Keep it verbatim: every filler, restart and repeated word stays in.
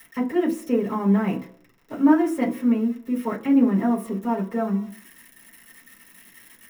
I could have stayed all night, but Mother sent for me before anyone else had thought of going.